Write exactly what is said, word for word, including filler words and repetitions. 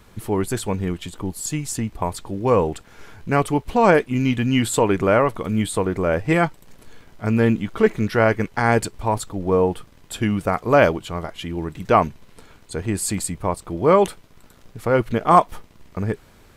Before is this one here, which is called C C Particle World. Now to apply it, you need a new solid layer. I've got a new solid layer here, and then you click and drag and add Particle World to that layer, which I've actually already done. So here's C C Particle World. If I open it up and I hit